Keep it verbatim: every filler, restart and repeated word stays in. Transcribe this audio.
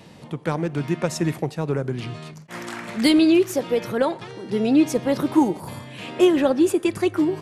te permettre de dépasser les frontières de la Belgique. Deux minutes, ça peut être long, deux minutes, ça peut être court. Et aujourd'hui, c'était très court.